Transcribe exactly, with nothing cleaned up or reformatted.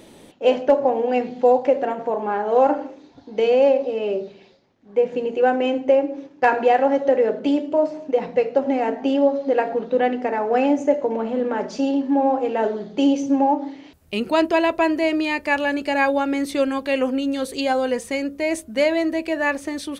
Esto con un enfoque transformador de eh, definitivamente cambiar los estereotipos de aspectos negativos de la cultura nicaragüense, como es el machismo, el adultismo. En cuanto a la pandemia, Carla Nicaragua mencionó que los niños y adolescentes deben de quedarse en sus